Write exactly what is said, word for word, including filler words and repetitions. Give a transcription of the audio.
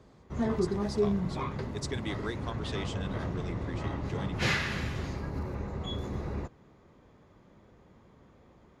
Um, so it's going to be a great conversation. I really appreciate you joining me.